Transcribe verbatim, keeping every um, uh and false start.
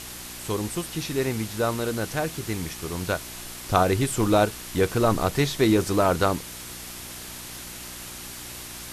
Sorumsuz kişilerin vicdanlarına terk edilmiş durumda. Tarihi surlar yakılan ateş ve yazılardan